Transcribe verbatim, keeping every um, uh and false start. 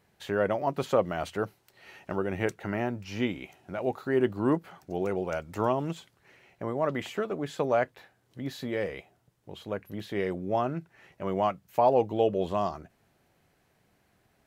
Here I don't want the submaster, and we're going to hit Command G, and that will create a group. We'll label that drums, and we want to be sure that we select V C A. We'll select V C A one, and we want follow globals on.